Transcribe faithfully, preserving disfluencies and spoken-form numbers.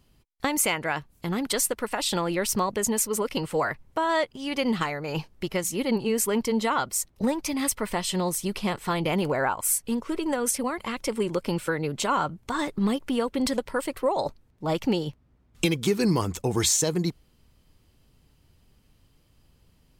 I'm Sandra, and I'm just the professional your small business was looking for. But you didn't hire me because you didn't use LinkedIn Jobs. LinkedIn has professionals you can't find anywhere else, including those who aren't actively looking for a new job, but might be open to the perfect role, like me. In a given month, over seventy